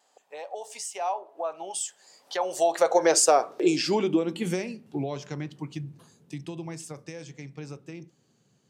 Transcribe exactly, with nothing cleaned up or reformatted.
É oficial o anúncio, que é um voo que vai começar em julho do ano que vem, logicamente porque tem toda uma estratégia que a empresa tem